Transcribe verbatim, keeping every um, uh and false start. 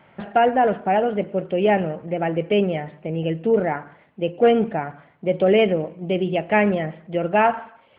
espalda a los parados de Puerto Llano, de Valdepeñas, de Miguel Turra, de Cuenca, de Toledo, de Villacañas, de Orgaz